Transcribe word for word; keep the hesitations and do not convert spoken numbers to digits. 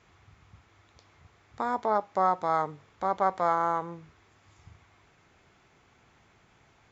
папа папа па па па